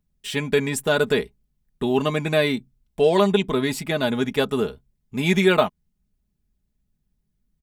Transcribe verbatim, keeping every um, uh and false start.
Russian tennis താരത്തെ ടൂർണമെന്റിനായി പോളണ്ടിൽ പ്രവേശിക്കാൻ അനുവദിക്കാത്തത് നീതികേടാണ്.